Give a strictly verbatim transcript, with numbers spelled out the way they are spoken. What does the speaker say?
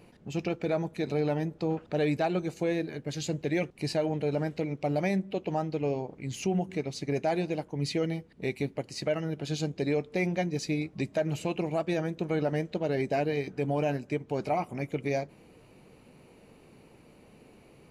Nosotros esperamos que el reglamento, para evitar lo que fue el proceso anterior, que se haga un reglamento en el Parlamento, tomando los insumos que los secretarios de las comisiones eh, que participaron en el proceso anterior tengan, y así dictar nosotros rápidamente un reglamento para evitar eh, demora en el tiempo de trabajo. No hay que olvidar